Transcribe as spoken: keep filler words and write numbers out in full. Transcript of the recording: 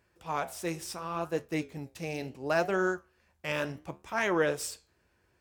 pots, they saw that they contained leather and papyrus,